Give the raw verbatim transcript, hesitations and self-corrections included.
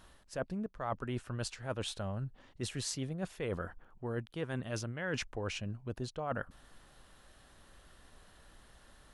Accepting the property from Mister Heatherstone is receiving a favor, were it given as a marriage portion with his daughter.